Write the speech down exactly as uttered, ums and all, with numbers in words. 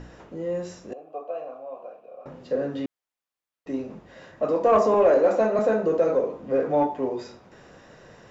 Yes, then Dota is one of like the challenging thing. But Dota also like last time last time Dota got very more pros.